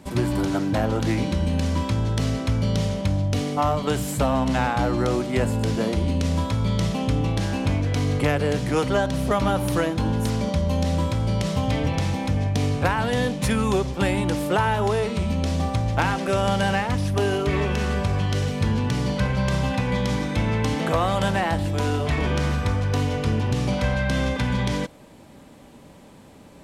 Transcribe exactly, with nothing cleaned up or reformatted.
Listen to the melody of a song I wrote yesterday. Get a good luck from my friends. Dial into a plane to fly away. I'm going to Nashville. Going to Nashville.